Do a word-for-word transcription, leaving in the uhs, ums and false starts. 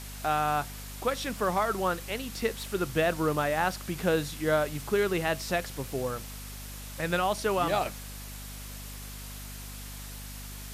Uh, question for Hard One. Any tips for the bedroom? I ask because you're, uh, you've clearly had sex before. And then also... Um, yeah.